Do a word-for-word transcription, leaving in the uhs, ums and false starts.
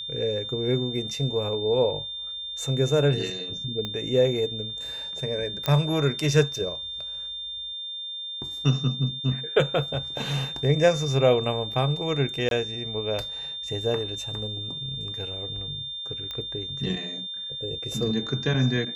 예, 그 외국인 친구하고 선교사를 예. 했는 건데 이야기했는 생각했는데 방구를 끼셨죠. 명장 수술하고 나면 방구를 깨야지 뭐가 제자리를 찾는 거라는 거를 그때 이제 예. 어떤 근데 에피소드. 이제 그때는 이제